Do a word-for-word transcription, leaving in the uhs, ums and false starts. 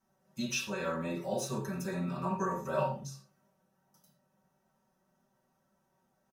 Each layer may also contain a number of realms.